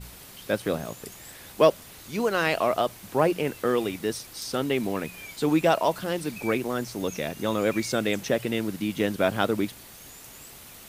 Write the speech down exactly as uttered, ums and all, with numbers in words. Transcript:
That's real healthy. Well, you and I are up bright and early this Sunday morning, so we got all kinds of great lines to look at. Y'all know every Sunday I'm checking in with the D Js about how their week's